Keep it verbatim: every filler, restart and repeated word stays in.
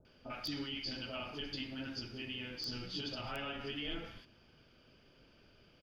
about two weeks and about fifteen minutes of video. So it's just a highlight video.